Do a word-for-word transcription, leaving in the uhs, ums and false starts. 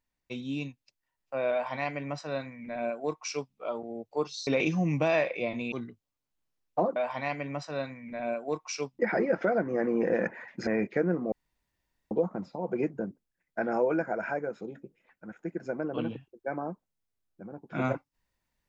جايين. آه، هنعمل مثلا ورك شوب او كورس، تلاقيهم بقى يعني كله. اه آه، هنعمل مثلا ورك شوب. دي حقيقه فعلا يعني. آه، زي كان الموضوع كان صعب جدا. انا هقول لك على حاجه يا صديقي. انا افتكر زمان لما قول انا كنت لي. في الجامعه لما انا كنت في الجامعه اه